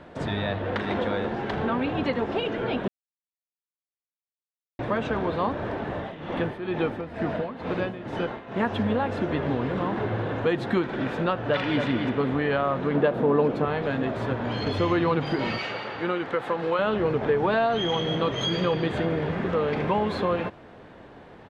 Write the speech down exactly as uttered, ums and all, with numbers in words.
So yeah, really enjoyed it. No, he did okay, didn't he? Pressure was on. You can feel it the first few points, but then it's uh, you have to relax a bit more, you know. But it's good. It's not that easy because we are doing that for a long time, and it's uh, so when you want to, you know, to perform well, you want to play well, you want not, you know, missing, you know, any balls. So. It,